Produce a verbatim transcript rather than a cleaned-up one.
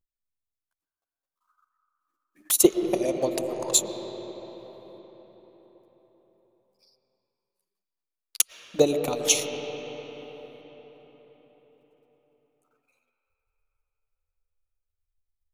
Sì, è molto famoso. Del calcio.